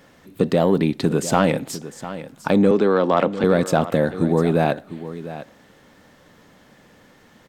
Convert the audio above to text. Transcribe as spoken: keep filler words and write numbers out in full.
fidelity to the science. I know there are a lot of playwrights out there who worry that